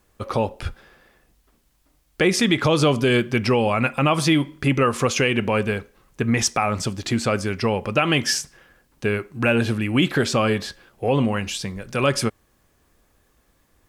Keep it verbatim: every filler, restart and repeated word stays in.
Cup, basically because of the the draw, and and obviously people are frustrated by the the misbalance of the two sides of the draw, but that makes the relatively weaker side all the more interesting. The likes of